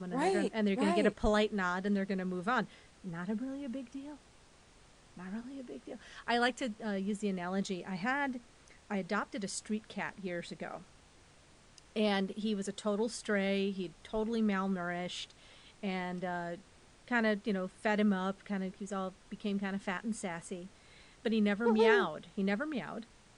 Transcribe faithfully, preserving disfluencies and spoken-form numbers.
and, right, they're, and they're right. going to get a polite nod and they're going to move on. Not a really a big deal. Not really a big deal. I like to uh, use the analogy. I had, I adopted a street cat years ago, and he was a total stray. He'd totally malnourished, and uh, kind of, you know, fed him up. Kind of, he was all became kind of fat and sassy, but he never mm-hmm. meowed. He never meowed.